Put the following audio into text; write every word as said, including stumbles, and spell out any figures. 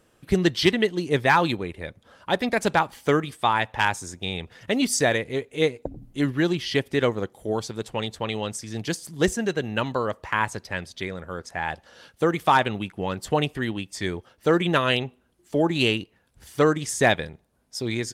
you can legitimately evaluate him. I think that's about thirty-five passes a game. And you said it, it, it, it really shifted over the course of the twenty twenty-one season. Just listen to the number of pass attempts Jalen Hurts had. thirty-five in week one, twenty-three week two, thirty-nine, forty-eight, thirty-seven. So he has